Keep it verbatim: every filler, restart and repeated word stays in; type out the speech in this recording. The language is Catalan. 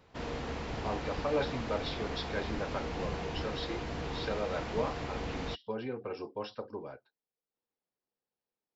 Pel que fa a les inversions que hagi d'efectuar el Consorci, s'ha d'adequar al que disposi el pressupost aprovat.